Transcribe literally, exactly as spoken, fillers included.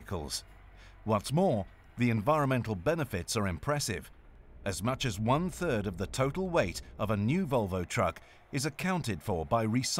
vehicles. What's more, the environmental benefits are impressive. As much as one-third of the total weight of a new Volvo truck is accounted for by recycling.